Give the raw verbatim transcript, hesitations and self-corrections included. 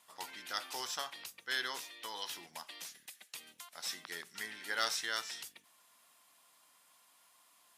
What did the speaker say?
poquitas cosas, pero todo suma. Así que mil gracias.